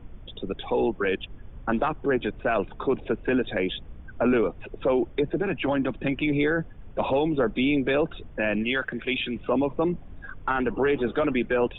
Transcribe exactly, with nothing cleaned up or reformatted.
to the toll bridge, and that bridge itself could facilitate a Luas. So it's a bit of joined up thinking here. The homes are being built, uh, near completion, some of them, and a bridge is going to be built